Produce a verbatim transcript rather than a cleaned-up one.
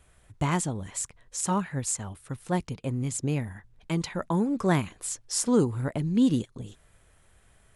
Basilisk saw herself reflected in this mirror, and her own glance slew her immediately.